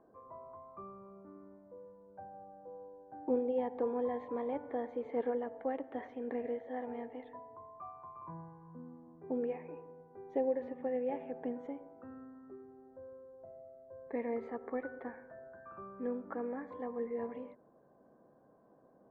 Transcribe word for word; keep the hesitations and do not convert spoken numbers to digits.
Un día tomó las maletas y cerró la puerta sin regresarme a ver. Un viaje, seguro se fue de viaje, pensé. Pero esa puerta nunca más la volvió a abrir.